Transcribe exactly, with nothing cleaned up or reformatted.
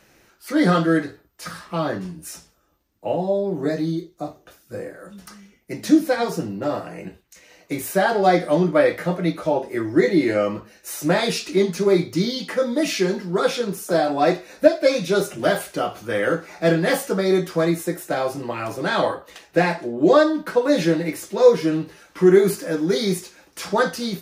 three hundred tons already up there. In two thousand nine, a satellite owned by a company called Iridium smashed into a decommissioned Russian satellite that they just left up there at an estimated twenty-six thousand miles an hour. That one collision explosion produced at least twenty